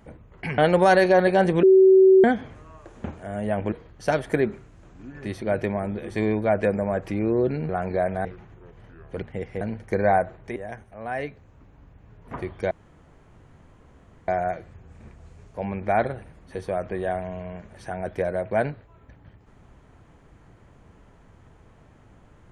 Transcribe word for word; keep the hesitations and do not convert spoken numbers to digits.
Anu Pak rekan-rekan sebelum uh, yang belum subscribe di Sukati Sukati Madiun langganan berhehan gratis ya, like juga uh, komentar sesuatu yang sangat diharapkan.